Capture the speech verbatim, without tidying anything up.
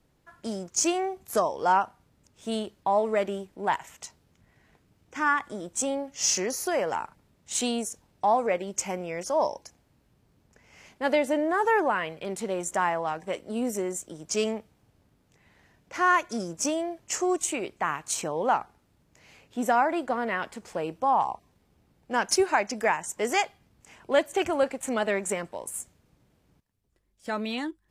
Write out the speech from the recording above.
已经走了 ，He already left. 她已经十岁了 ，She's already ten years old. Now there's another line in today's dialogue that uses 已经。他已经出去打球了 He's already gone out to play ball. Not too hard to grasp, is it? Let's take a look at some other examples. 小明，